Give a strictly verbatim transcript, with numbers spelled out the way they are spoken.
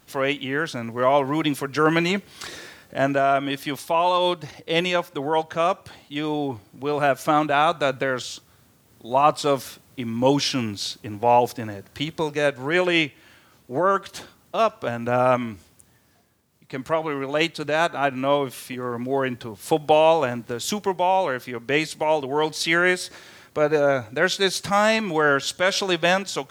for eight years, and we're all rooting for Germany. And um, if you followed any of the World Cup, you will have found out that there's lots of emotions involved in it. People get really worked up, and um, you can probably relate to that. I don't know if you're more into football and the Super Bowl, or if you're baseball, the World Series. But uh, there's this time where special events